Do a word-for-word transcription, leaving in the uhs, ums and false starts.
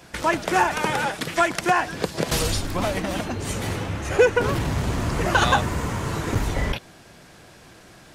Fight back! Fight back! Pushed my ass.